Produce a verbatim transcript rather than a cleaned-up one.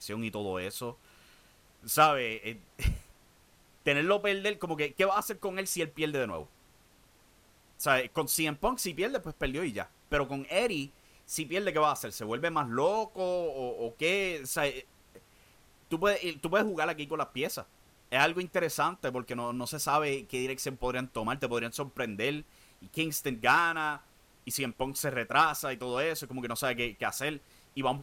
y todo eso. ¿Sabes? Eh, tenerlo perder, como que, ¿qué va a hacer con él si él pierde de nuevo? ¿Sabes? Con C M Punk, si pierde, pues perdió y ya. Pero con Eddie, si pierde, ¿qué va a hacer? ¿Se vuelve más loco o, o qué? ¿Sabes? Tú puedes, tú puedes jugar aquí con las piezas. Es algo interesante porque no, no se sabe qué dirección podrían tomar. Te podrían sorprender. Y Kingston gana. Y C M Punk se retrasa y todo eso. Como que no sabe qué, qué hacer. Y van,